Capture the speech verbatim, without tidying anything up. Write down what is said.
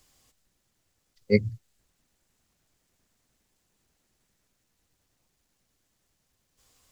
एक।